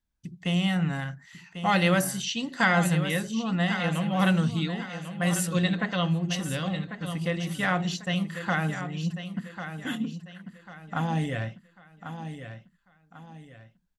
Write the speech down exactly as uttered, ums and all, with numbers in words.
Que pena. Olha, eu Pena. assisti em Olha, casa eu assisti mesmo, em né? Eu não casa moro no mesmo, Rio, né? Eu não moro mas no olhando para Rio, aquela mas olhando multidão, para eu aquela fiquei aliviado multidão, de estar eu em fiquei casa, aliviado de hein? estar em casa, de estar em casa. Ai, ai. Ai, ai. Ai, ai.